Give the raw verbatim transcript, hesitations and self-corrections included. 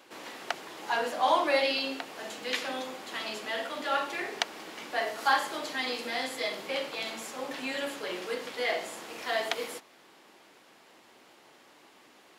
I was already a traditional Chinese medical doctor, but classical Chinese medicine fit in so beautifully with this because it's